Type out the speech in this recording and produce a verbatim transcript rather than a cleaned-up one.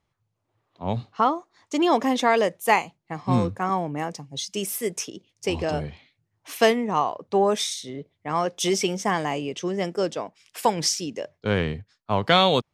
好，好，今天我看 Charlotte 在，然后刚刚我们要讲的是第四题，嗯、这个纷扰多时，然后执行下来也出现各种缝隙的。对，好，刚刚我